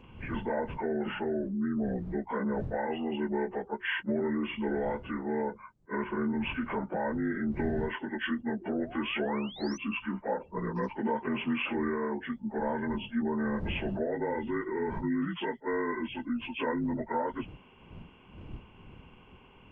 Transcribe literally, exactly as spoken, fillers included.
izdatkov šel mimo dokaj neopazno, zdaj bojo pa pač morali sodelovati v referendumski kampanji in to več kot očitno proti svojim koalicijskim partnerjem. Tako da v tem smislu je očitno poraženec Gibanje Svoboda, zdaj Levica in Socialni demokrati